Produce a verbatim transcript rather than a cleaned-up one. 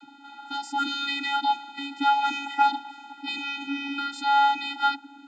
فصل لربك وانحر إن شانئك